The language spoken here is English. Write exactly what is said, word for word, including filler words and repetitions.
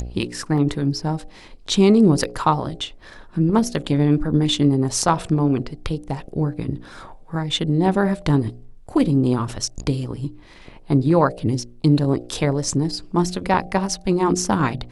he exclaimed to himself. Channing was at college. I must have given him permission in a soft moment to take that organ, or I should never have done it, quitting the office daily. And York, in his indolent carelessness, must have got gossiping outside,